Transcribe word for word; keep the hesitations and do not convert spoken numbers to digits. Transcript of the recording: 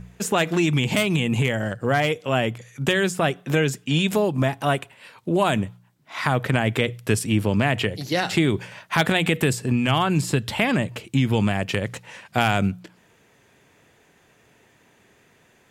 just like leave me hanging here, right? Like there's like there's evil ma- like one, how can I get this evil magic? Yeah. Two, how can I get this non-satanic evil magic? Um